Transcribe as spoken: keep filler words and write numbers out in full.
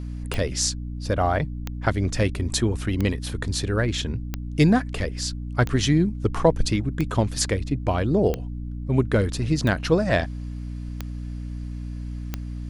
Case, said I, having taken two or three minutes for consideration. In that case, I presume the property would be confiscated by law and would go to his natural heir.